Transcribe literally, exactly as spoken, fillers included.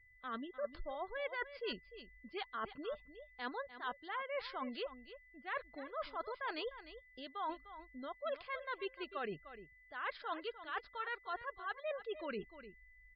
আমি তো থ হয়ে যাচ্ছি যে আপনি এমন সাপ্লায়ারের সঙ্গে, যার কোনো সততা নেই এবং নকল খেলনা বিক্রি করে, তার সঙ্গে কাজ করার কথা ভাবলেন কি করে?